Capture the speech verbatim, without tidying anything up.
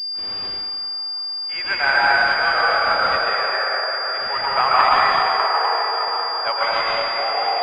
Even as before the foundation, that we